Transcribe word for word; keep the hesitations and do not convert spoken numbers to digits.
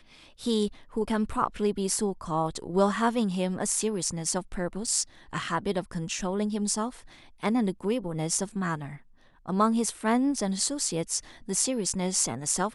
He who can properly be so called will have in him a seriousness of purpose, a habit of controlling himself, and an agreeableness of manner. Among his friends and associates, the seriousness and the self